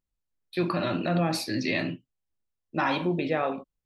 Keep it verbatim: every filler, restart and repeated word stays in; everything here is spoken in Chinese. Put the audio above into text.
就可能那段时间哪一部比较